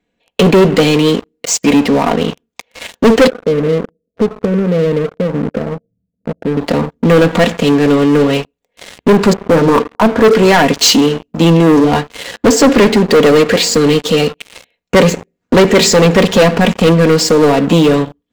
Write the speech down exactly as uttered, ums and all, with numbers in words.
e dei beni spirituali. Le persone che sono nella nostra vita, appunto, non appartengono a noi. Non possiamo appropriarci di nulla, ma soprattutto delle persone che per le persone perché appartengono solo a Dio.